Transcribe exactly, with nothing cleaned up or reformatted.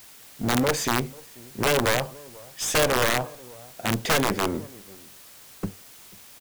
Namosi, Rewa, Serua, and Telugu.